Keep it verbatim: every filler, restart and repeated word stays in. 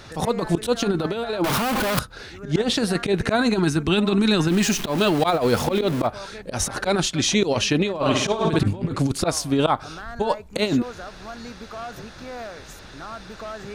לפחות בקבוצות שנדבר עליהם אחר כך, יש איזה קד קנינגהאם, איזה ברנדון מילר, זה מישהו שאתה אומר, וואלה, הוא יכול להיות השחקן השלישי או השני או הראשון בקבוצה סבירה. פה אין.